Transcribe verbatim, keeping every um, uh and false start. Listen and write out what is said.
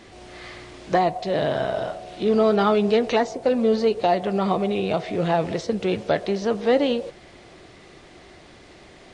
that, uh, you know, now Indian classical music, I don't know how many of you have listened to it, but it's a very